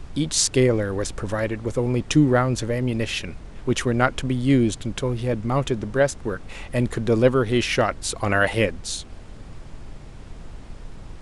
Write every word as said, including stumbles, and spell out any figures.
Each scaler was provided with only two rounds of ammunition, which were not to be used until he had mounted the breastwork and could deliver his shots on our heads.